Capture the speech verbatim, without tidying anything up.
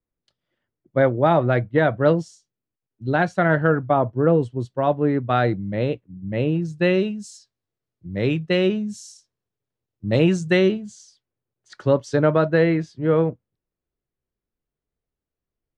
But wow, like yeah, Brills. Last time I heard about Brills was probably by May May's days, May days, May's days, it's Club Cinema days. You know,